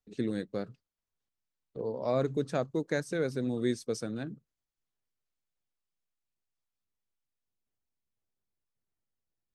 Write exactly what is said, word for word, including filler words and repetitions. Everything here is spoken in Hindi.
खिलूँ एक बार। तो और कुछ आपको कैसे वैसे मूवीज पसंद है?